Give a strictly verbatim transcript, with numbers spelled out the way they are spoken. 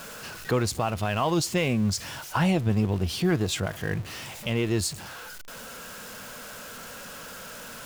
go to Spotify and all those things, I have been able to hear this record, and it is